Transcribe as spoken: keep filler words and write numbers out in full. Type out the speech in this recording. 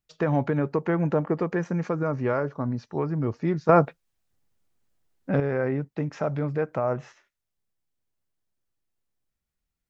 interrompendo, eu tô perguntando porque eu tô pensando em fazer uma viagem com a minha esposa e meu filho, sabe? É, aí eu tenho que saber uns detalhes.